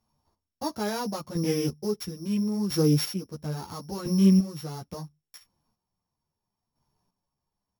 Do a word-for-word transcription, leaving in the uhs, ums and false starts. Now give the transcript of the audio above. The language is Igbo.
Ọkara agbakwunyere otu n'ime ụzọ isii pụtara abụọ n'ime ụzọ atọ.